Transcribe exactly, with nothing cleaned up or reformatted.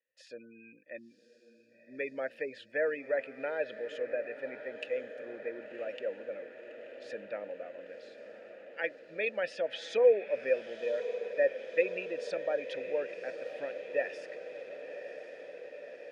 and and made my face very recognizable so that if anything came through, they would be like, yo, we're going to send Donald out on this. I made myself so available there that they needed somebody to work at the front desk.